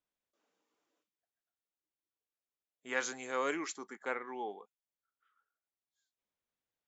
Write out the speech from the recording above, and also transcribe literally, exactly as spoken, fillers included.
я же не говорю что ты корова